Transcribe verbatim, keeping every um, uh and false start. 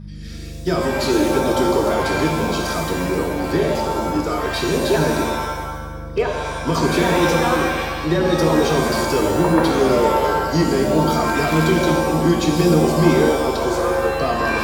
Ja, want uh, je bent natuurlijk ook uit je ritme als het gaat om je, om je werk, om je dagelijkse werkzaamheden. Ja. ja. Maar goed, jij weet, er, jij weet er alles over te vertellen. Hoe moet je uh, hiermee omgaan? Ja, natuurlijk een, een uurtje minder of meer, want over een paar maanden